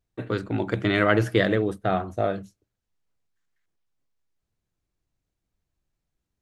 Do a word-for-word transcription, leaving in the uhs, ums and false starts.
pues como que tener varios que ya le gustaban, ¿sabes?